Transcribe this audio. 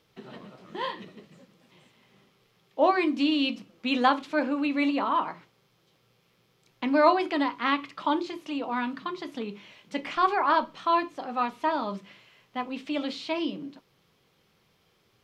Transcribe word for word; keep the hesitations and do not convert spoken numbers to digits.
Or indeed, be loved for who we really are. And we're always going to act consciously or unconsciously to cover up parts of ourselves that we feel ashamed